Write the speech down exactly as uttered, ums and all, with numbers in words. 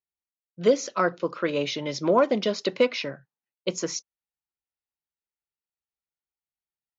This artful creation is more than just a picture. It's a